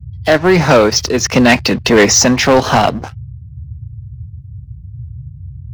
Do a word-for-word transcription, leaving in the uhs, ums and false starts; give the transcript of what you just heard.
Every host is connected to a central hub.